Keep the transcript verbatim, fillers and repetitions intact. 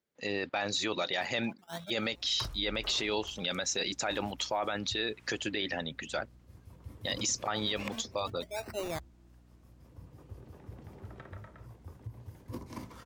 e, benziyorlar. Ya yani hem yemek yemek şey olsun ya, mesela İtalya mutfağı bence kötü değil, hani güzel. Yani İspanya mutfağı da.